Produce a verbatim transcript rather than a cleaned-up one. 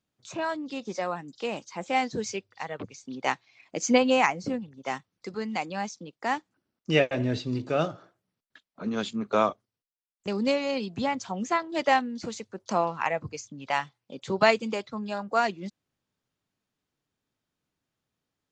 최연기 기자와 함께 자세한 소식 알아보겠습니다. 진행의 안소영입니다. 두 분 안녕하십니까? 예, 안녕하십니까? 안녕하십니까? 네, 오늘 이 미한 정상회담 소식부터 알아보겠습니다. 조 바이든 대통령과 윤